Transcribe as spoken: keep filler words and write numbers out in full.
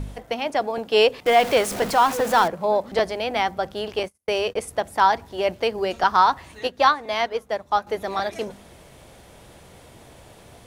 सकते हैं जब उनके क्रेडिट्स पचास हजार हो। जज ने नैब वकील के से इस्तफसार करते हुए कहा कि क्या नैब इस दरख्वास्त जमानत की